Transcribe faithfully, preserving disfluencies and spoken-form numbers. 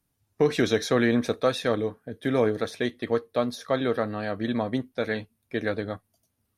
Põhjuseks oli ilmselt asjaolu, et Ülo juurest leiti kott Ants Kaljuranna ja Vilma Vinteri kirjadega.